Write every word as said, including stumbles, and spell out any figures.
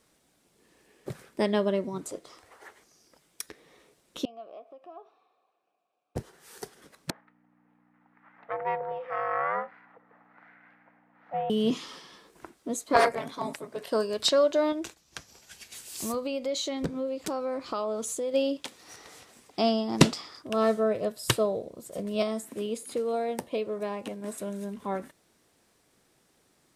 that nobody wanted. King of Ithaca. And then we have the Miss Peregrine Home for Peculiar Children. Movie edition, movie cover, Hollow City, and Library of Souls. And yes, these two are in paperback and this one's in hard.